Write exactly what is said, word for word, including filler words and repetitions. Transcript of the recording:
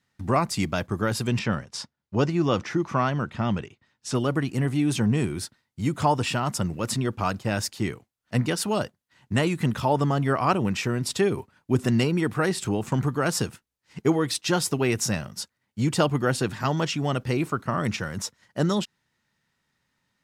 Brought to you by Progressive Insurance. Whether you love true crime or comedy, celebrity interviews or news, you call the shots on what's in your podcast queue. And guess what? Now you can call them on your auto insurance too with the Name Your Price tool from Progressive. It works just the way it sounds. You tell Progressive how much you want to pay for car insurance, and they'll